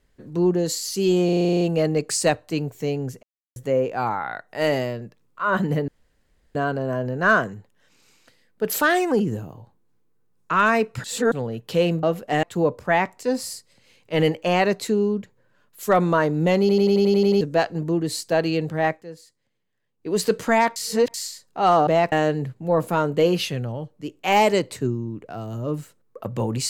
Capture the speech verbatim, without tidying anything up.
Buddha's seeing and accepting things as they are, and on and on and on and on. But finally, though, I personally came to a practice and an attitude from my many Tibetan Buddhist study and practice. It was the practice of, and more foundational, the attitude of a bodhisattva.